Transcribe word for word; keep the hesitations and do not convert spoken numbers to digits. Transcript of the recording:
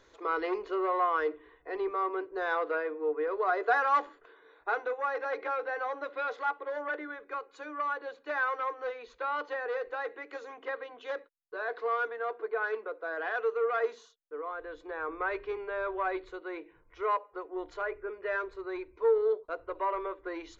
man into the line. Any moment now they will be away. They're off. And away they go then on the first lap, but already we've got two riders down on the start area, Dave Bickers and Kevin Jipp. They're climbing up again, but they're out of the race. The riders now making their way to the drop that will take them down to the pool at the bottom of the start.